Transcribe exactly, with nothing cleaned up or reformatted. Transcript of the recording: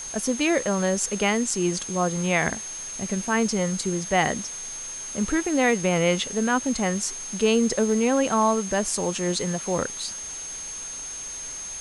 A severe illness again seized Laudonnière, and confined him to his bed. Improving their advantage, the malcontents gained over nearly all the best soldiers in the fort.